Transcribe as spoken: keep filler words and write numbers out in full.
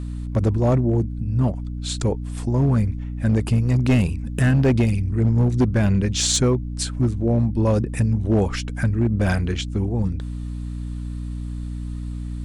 But the blood would not stop flowing, and the king again and again removed the bandage soaked with warm blood and washed and rebandaged the wound.